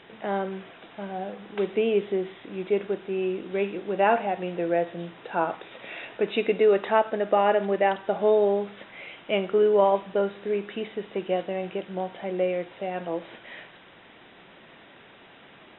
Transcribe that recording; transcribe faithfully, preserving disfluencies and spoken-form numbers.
um, uh, with these as you did with the regu without having the resin tops. But you could do a top and a bottom without the holes and glue all of those three pieces together and get multi-layered sandals.